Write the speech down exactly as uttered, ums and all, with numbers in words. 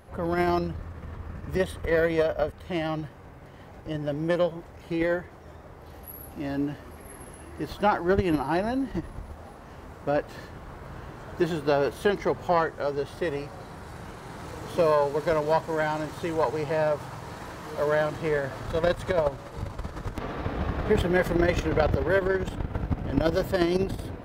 around this area of town in the middle here, and it's not really an island, but this is the central part of the city. So we're going to walk around and see what we have around here. So let's go. Here's some information about the rivers and other things